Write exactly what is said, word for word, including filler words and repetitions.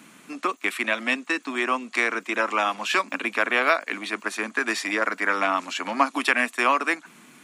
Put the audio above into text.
que finalmente tuvieron que retirar la moción. Enrique Arriaga, el vicepresidente, decidía retirar la moción. Vamos a escuchar en este orden